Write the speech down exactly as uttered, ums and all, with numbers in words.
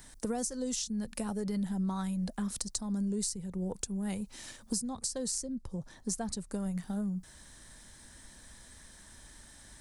The resolution that gathered in her mind after Tom and Lucy had walked away was not so simple as that of going home.